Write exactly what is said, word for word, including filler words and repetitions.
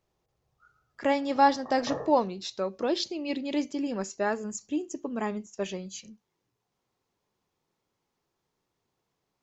Крайне важно также помнить, что прочный мир неразделимо связан с принципом равенства женщин.